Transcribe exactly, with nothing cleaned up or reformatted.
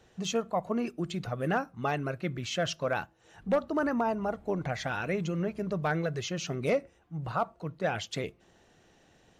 দেশের কখনোই উচিত হবে না মায়ানমারকে বিশ্বাস করা। বর্তমানে মায়ানমার কোণঠাসা, আর এই জন্যই কিন্তু বাংলাদেশের সঙ্গে ভাব করতে আসছে।